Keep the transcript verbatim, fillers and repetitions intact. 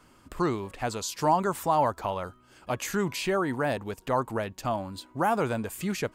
Proved has a stronger flower color, a true cherry red with dark red tones, rather than the fuchsia